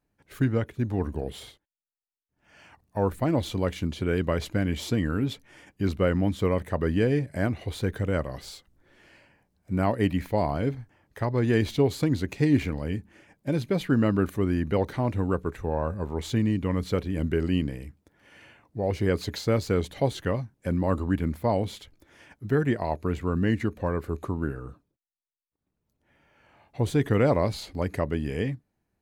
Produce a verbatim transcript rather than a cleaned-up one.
Frebeck de Burgos. Our final selection today by Spanish singers is by Montserrat Caballé and José Carreras. Now eighty-five, Caballé still sings occasionally and is best remembered for the bel canto repertoire of Rossini, Donizetti, and Bellini. While she had success as Tosca and Marguerite in Faust, Verdi operas were a major part of her career. José Carreras, like Caballé,